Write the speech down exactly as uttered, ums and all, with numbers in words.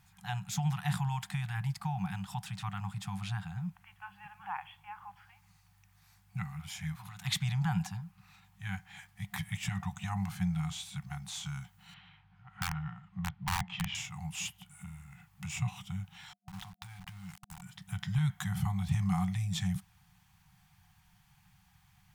En zonder echolot kun je daar niet komen. En Godfried wou daar nog iets over zeggen, hè? Dit was Willem Ruijs. Ja, Godfried? Ja, dat is heel... Over het experiment, hè? Ja, ik, ik zou het ook jammer vinden als de mensen uh, met bankjes ons uh, bezochten. Omdat uh, de, het, het leuke van het helemaal alleen zijn